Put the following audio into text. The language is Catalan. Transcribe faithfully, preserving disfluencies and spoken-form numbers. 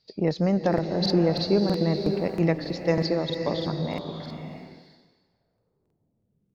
S'hi esmenta la desviació magnètica i l'existència dels pols magnètics.